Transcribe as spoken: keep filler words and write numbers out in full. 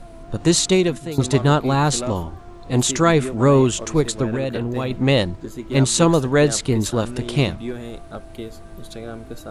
But this state of things did not last long, and strife rose twixt the red and white men, and some of the redskins left the camp.